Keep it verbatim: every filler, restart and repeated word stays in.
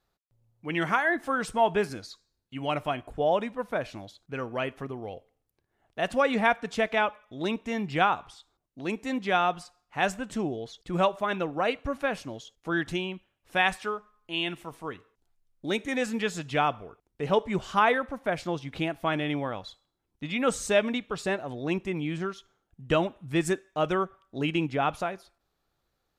When you're hiring for your small business, you want to find quality professionals that are right for the role. That's why you have to check out LinkedIn Jobs. LinkedIn Jobs has the tools to help find the right professionals for your team faster and for free. LinkedIn isn't just a job board. They help you hire professionals you can't find anywhere else. Did you know seventy percent of LinkedIn users don't visit other leading job sites?